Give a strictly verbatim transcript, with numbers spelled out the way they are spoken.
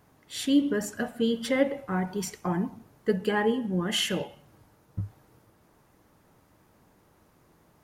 She was a featured artist on "The Garry Moore Show".